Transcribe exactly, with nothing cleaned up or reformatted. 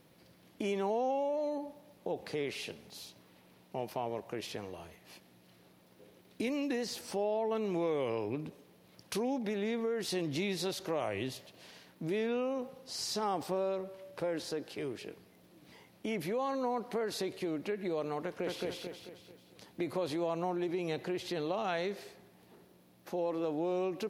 in all occasions of our Christian life. In this fallen world, true believers in Jesus Christ will suffer persecution. If you are not persecuted, you are not a Christian. Because you are not living a Christian life for the world to